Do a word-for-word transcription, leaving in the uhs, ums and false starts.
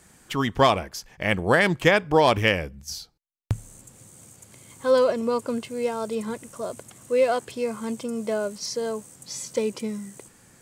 Products and Ramcat broadheads. Hello and welcome to Reality Hunt Club. We're up here hunting doves, so stay tuned.